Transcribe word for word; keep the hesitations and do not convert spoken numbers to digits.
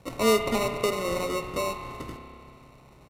And it's kind of sitting right there.